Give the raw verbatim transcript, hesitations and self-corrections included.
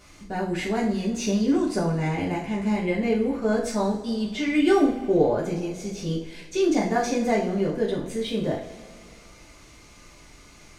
一百五十万年前一路走来，来看看人类如何从已知用火这件事情进展到现在拥有各种资讯的